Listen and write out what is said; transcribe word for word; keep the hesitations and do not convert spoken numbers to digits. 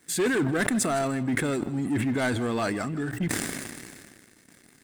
considered reconciling because if you guys were a lot younger.